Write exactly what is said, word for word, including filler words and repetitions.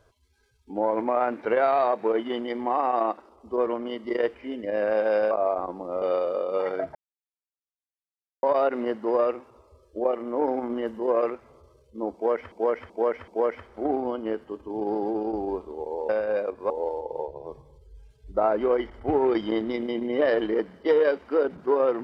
Mol mă întreabă inima, dormi de cine mă. Ori mi dor, ori nu mi dor, nu poți, poți, poți, poți spune tuturor. Dar eu-i spui inimii mele de că dorm.